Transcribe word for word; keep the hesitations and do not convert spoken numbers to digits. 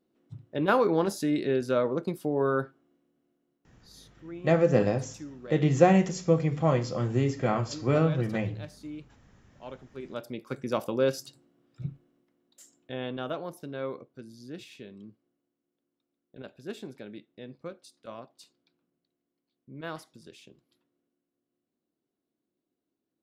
And now what we want to see is uh, we're looking for... Nevertheless, the designated smoking points on these grounds will remain. S C, autocomplete lets me click these off the list. And now that wants to know a position. And that position is going to be input dot mouse position.